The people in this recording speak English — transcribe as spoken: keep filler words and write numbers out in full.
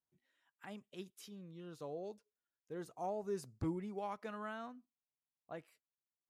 I'm eighteen years old. There's all this booty walking around. Like,